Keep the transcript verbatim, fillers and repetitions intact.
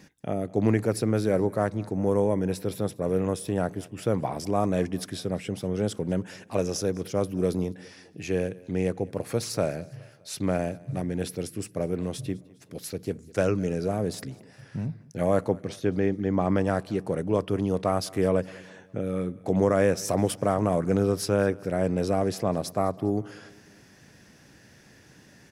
Komunikace mezi advokátní komorou a ministerstvem spravedlnosti nějakým způsobem vázla, ne vždycky se na všem samozřejmě shodneme, ale zase je potřeba zdůraznit, že my jako profese jsme na ministerstvu spravedlnosti v podstatě velmi nezávislí. Hmm. Jo, jako prostě my, my máme nějaké jako regulatorní otázky, ale komora je samosprávná organizace, která je nezávislá na státu.